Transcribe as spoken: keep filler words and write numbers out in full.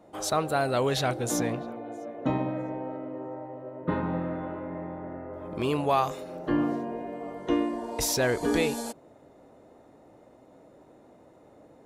Sometimes I wish I could sing. Meanwhile, it's Eric B.